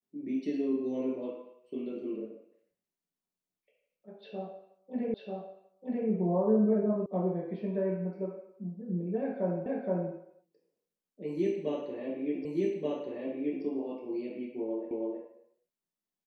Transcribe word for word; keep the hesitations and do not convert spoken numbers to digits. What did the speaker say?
Beaches और गोवा में बहुत सुंदर सुंदर है। अच्छा। अरे अरे गोवा में मतलब अभी वेकेशन टाइम मतलब मिल जाएगा खाली? ये तो बात तो है, भीड़ तो बहुत होगी अभी गोवा में गोवा में